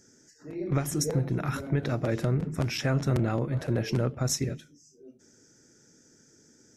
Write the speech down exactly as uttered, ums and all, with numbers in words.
Was ist mit den acht Mitarbeitern von Shelter Now International passiert?